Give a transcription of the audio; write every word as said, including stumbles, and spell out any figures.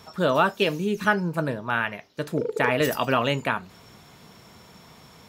เผื่อว่าเกมที่ท่านเสนอมาเนี่ยจะถูกใจแล้วเดี๋ยวเอาไปลองเล่นกัน